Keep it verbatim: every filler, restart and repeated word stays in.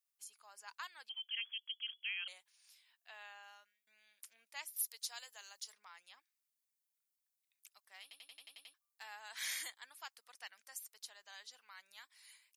cosa. Hanno di uh, un test speciale dalla Germania, ok? Uh, hanno fatto portare un test speciale dalla Germania